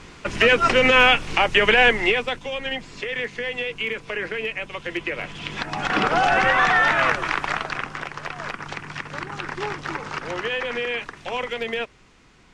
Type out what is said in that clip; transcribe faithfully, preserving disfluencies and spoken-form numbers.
Ответственно объявляем незаконными все решения и распоряжения этого комитета. Уверены органы местного